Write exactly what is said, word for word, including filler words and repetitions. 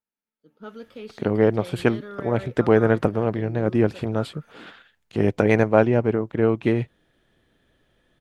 Creo que no sé si el- alguna gente puede tener tal vez una opinión negativa del gimnasio, que está bien, es válida, pero creo que